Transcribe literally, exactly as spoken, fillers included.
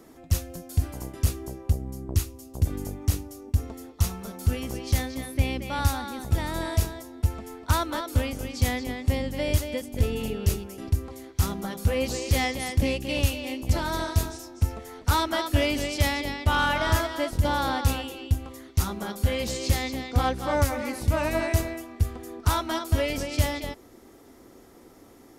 I'm a Christian speaking in tongues. I'm a Christian, part of His body. I'm a Christian, called for His word. I'm a Christian.